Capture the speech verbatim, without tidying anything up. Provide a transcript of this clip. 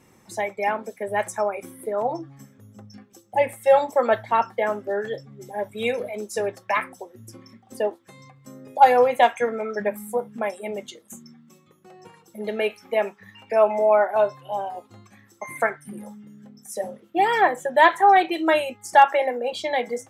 upside down because that's how I film. I film from a top-down version uh, view, and so it's backwards. So I always have to remember to flip my images and to make them go more of uh, a front view. So yeah, so that's how I did my stop animation. I just